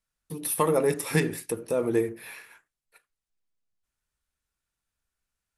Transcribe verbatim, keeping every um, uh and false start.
بتتفرج على ايه طيب؟ انت بتعمل ايه؟